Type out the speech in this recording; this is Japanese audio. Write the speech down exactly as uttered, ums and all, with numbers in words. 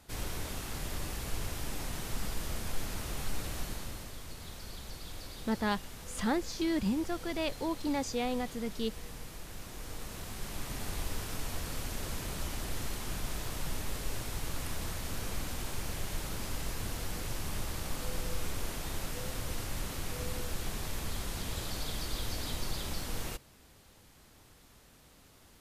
またさん週連続で大きな試合が続き、